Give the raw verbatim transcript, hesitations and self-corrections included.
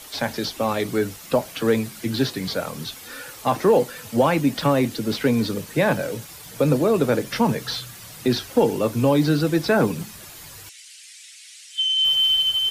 satisfied with doctoring existing sounds. After all, why be tied to the strings of a piano when the world of electronics is full of noises of its own?